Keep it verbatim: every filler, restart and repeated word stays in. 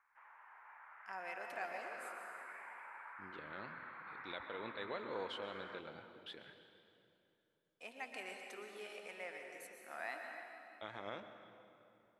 A ver, otra vez. Ya. ¿La pregunta igual o solamente las opciones? Es la que destruye Eleven, dices, ¿no? ¿Eh? Ajá.